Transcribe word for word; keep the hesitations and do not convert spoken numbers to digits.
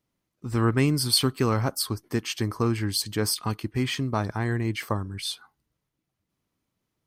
The remains of circular huts with ditched enclosures suggest occupation by Iron Age farmers.